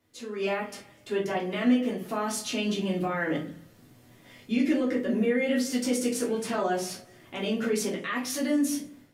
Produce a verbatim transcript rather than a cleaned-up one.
to react to a dynamic and fast-changing environment. You can look at the myriad of statistics that will tell us an increase in accidents,